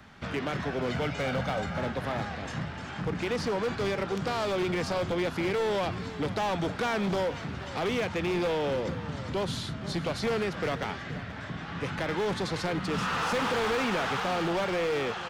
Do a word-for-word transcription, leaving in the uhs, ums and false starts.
que marcó como el golpe de knockout para Antofagasta. Porque en ese momento había repuntado, había ingresado Tobías Figueroa, lo estaban buscando, había tenido dos situaciones, pero acá descargó Sosa Sánchez, centro de Medina, que estaba en lugar de